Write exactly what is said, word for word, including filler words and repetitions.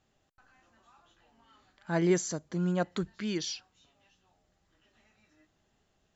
алиса ты меня тупишь